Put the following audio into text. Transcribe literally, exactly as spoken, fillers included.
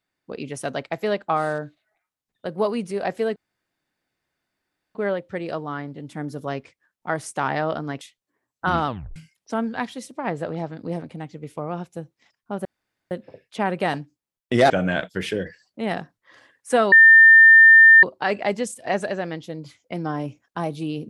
what you just said. Like, I feel like our, like what we do, I feel like we're like pretty aligned in terms of like our style and like, um, so I'm actually surprised that we haven't, we haven't connected before. We'll have to, we'll have to chat again. Yeah, done that for sure. Yeah. So I, I just, as, as I mentioned in my I G